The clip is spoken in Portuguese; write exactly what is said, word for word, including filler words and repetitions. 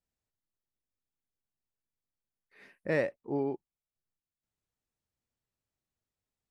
É, o,